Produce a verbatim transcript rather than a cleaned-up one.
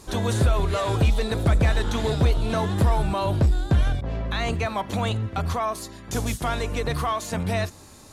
Do it solo, even if I gotta do it with no promo. I ain't got my point across till we finally get across and pass.